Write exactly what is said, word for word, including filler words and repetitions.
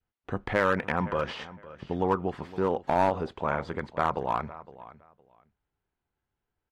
Prepare an ambush. The Lord will fulfill all his plans against Babylon.